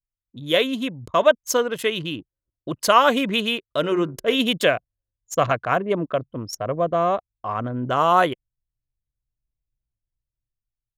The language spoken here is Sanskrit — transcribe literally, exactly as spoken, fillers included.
यैः भवत्सदृशैः उत्साहिभिः अनुरुद्धैः च सह कार्यं कर्तुं सर्वदा आनन्दाय।